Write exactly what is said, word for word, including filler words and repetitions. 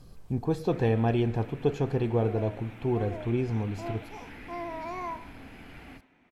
In questo tema rientra tutto ciò che riguarda la cultura, il turismo, l'istruzione.